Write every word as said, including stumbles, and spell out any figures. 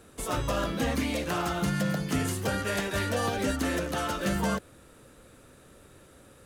Al pan de vida, que es fuente de gloria eterna.